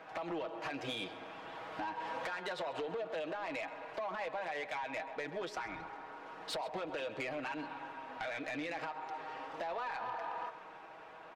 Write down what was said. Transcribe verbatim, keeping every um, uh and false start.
ตำรวจทันทีนะการจะสอบสวนเพิ่มเติมได้เนี่ยต้องให้พนักงานอัยการเนี่ยเป็นผู้สั่งสอบเพิ่มเติมเพียงเท่านั้นอันนี้นะครับแต่ว่า